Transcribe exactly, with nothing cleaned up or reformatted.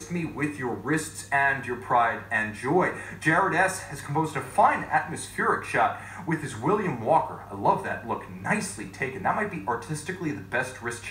me with your wrists and your pride and joy. Jared S. has composed a fine atmospheric shot with his William Walker. I love that look. Nicely taken. That might be artistically the best wrist